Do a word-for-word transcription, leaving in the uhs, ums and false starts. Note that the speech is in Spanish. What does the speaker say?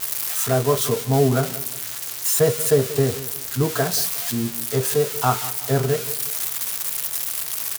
Fragoso Moura, C C P Lucas y F A R